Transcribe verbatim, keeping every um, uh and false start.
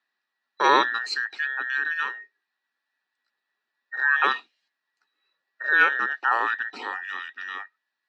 อ่านหนังสือพิมพ์มานี่หรือยังเออนะเรียนมันตายเป็นข่าวใหญ่ไปแล้ว